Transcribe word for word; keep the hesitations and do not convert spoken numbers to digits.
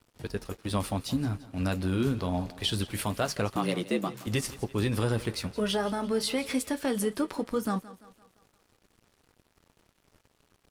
peut-être plus enfantine, on a d'eux dans quelque chose de plus fantasque, alors qu'en réalité, ben, l'idée c'est de proposer une vraie réflexion. Au Jardin Bossuet, Christophe Alzetto propose un